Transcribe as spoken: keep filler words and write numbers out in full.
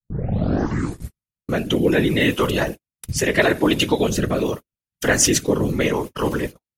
Mantuvo una línea editorial cercana al político conservador Francisco Romero Robledo.